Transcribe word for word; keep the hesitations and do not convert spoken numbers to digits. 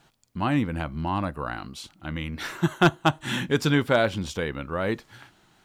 Mine even have monograms. I mean, it's a new fashion statement, right?